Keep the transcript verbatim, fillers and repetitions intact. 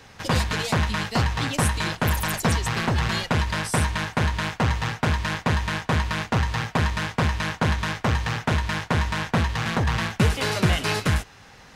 Creatividad y estilo.